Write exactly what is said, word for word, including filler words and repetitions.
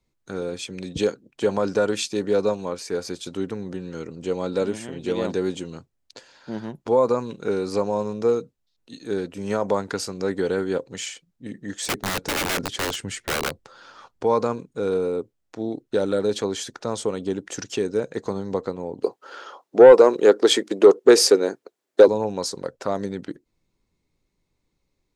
Ee, şimdi Ce- Cemal Derviş diye bir adam var, siyasetçi, duydun mu bilmiyorum. Cemal Hı Derviş mi, hı, Cemal biliyorum. Deveci mi? Hı hı. Bu adam e, zamanında e, Dünya Bankası'nda görev yapmış, y- yüksek mertebelerde çalışmış bir adam. Bu adam e, bu yerlerde çalıştıktan sonra gelip Türkiye'de ekonomi bakanı oldu. Bu adam yaklaşık bir dört beş sene, yalan olmasın bak, tahmini bir